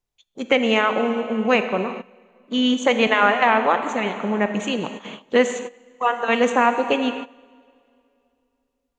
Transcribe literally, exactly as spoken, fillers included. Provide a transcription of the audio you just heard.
y tenía un, un hueco, ¿no? Y se llenaba de agua y se veía como una piscina. Entonces, cuando él estaba pequeñito,